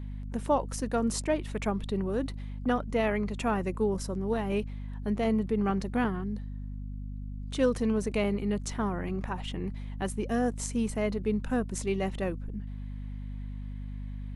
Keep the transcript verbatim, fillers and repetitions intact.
The fox had gone straight for Trumpeton Wood, not daring to try the gorse on the way, and then had been run to ground. Chiltern was again in a towering passion, as the earths, he said, had been purposely left open.